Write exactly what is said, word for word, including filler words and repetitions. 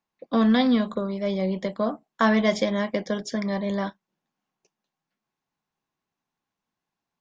Honainoko bidaia egiteko aberatsenak etortzen garela.